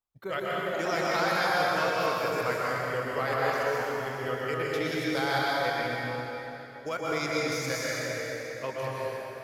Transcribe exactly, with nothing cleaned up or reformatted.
Good. Right. You're like, I have a love for this, like, your writers, your energy is back, and what made you say, okay.